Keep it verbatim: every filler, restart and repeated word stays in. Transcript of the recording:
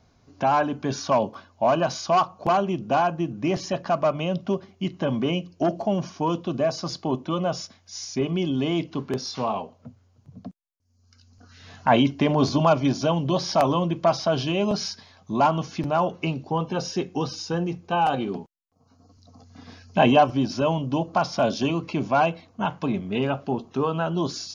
Detalhe, pessoal, olha só a qualidade desse acabamento e também o conforto dessas poltronas semi-leito, pessoal. Aí temos uma visão do salão de passageiros. Lá no final encontra-se o sanitário. Aí a visão do passageiro que vai na primeira poltrona no